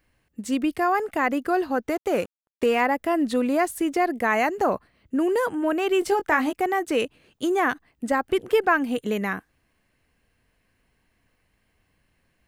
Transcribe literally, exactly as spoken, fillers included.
ᱡᱤᱵᱤᱠᱟᱣᱟᱱ ᱠᱟᱹᱨᱤᱜᱚᱞ ᱦᱚᱛᱮᱛᱮ ᱛᱮᱭᱟᱨ ᱟᱠᱟᱱ ᱡᱩᱞᱤᱭᱟᱥ ᱥᱤᱡᱟᱨ ᱜᱟᱭᱟᱱ ᱫᱚ ᱱᱩᱱᱟᱹᱜ ᱢᱚᱱᱮ ᱨᱤᱡᱷᱟᱹᱣ ᱛᱟᱦᱮᱸ ᱠᱟᱱᱟ ᱡᱮ ᱤᱧᱟᱹᱜ ᱡᱟᱹᱯᱤᱫ ᱜᱮ ᱵᱟᱝ ᱦᱮᱡ ᱞᱮᱱᱟ ᱾